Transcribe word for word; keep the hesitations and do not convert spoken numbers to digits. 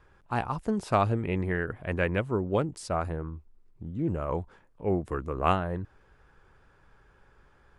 I often saw him in here, and I never once saw him, you know, over the line.